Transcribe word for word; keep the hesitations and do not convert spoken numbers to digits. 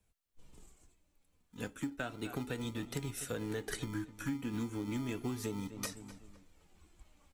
La plupart des compagnies de téléphone n'attribuent plus de nouveaux numéros Zénith.